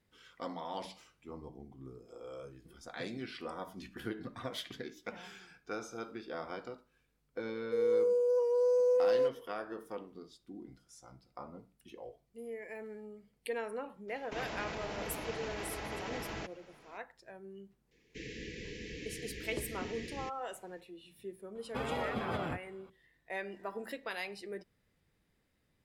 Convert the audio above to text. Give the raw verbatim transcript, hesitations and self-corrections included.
Am Arsch, die haben doch äh, was eingeschlafen, die blöden Arschlöcher. Ja. Das hat mich erheitert. Äh, eine Frage fandest du interessant, Anne? Ich auch. Nee, ähm, genau, es sind noch mehrere, aber es wurde das Versammlungsgebäude gefragt. Ähm, ich ich breche es mal runter. Es war natürlich viel förmlicher gestellt, aber ein, ähm, warum kriegt man eigentlich immer die